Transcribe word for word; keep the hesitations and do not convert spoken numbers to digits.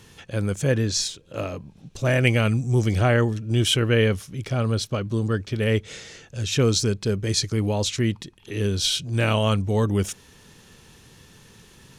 and the Fed is uh, planning on moving higher. A new survey of economists by Bloomberg today uh, shows that uh, basically Wall Street is now on board with